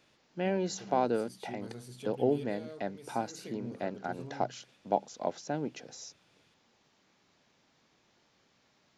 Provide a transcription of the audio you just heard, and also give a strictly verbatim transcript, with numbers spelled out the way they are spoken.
Mary's father thanked the old man and passed him an untouched box of sandwiches.